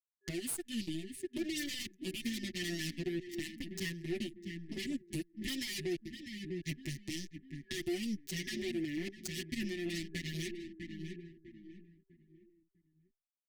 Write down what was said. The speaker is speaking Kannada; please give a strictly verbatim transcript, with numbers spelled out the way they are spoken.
ಬೇಸಿಗೆಯಲ್ಲಿ ಗಿರಿಧಾಮಗಳಲ್ಲಾಗಿರುವ ಟ್ರಾಫಿಕ್ ಜಾಮ್ ನೋಡಿ ಬಹಳ ದಿಗ್ಭ್ರಮೆ ಆಗುತ್ತೆ. ಅದು ಜನಮರಣ, ಜಾತ್ರೆ ಮರಣ ಅಂತಾರಲ್ಲ.